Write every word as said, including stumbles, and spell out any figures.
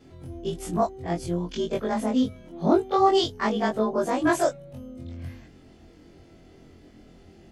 いつもラジオを聞いてくださり、本当にありがとうございます。